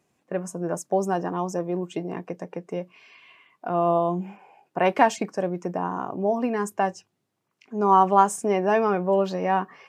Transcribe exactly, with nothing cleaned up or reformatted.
Treba sa teda spoznať a naozaj vylúčiť nejaké také tie uh, prekážky, ktoré by teda mohli nastať. No a vlastne zaujímavé bolo, že ja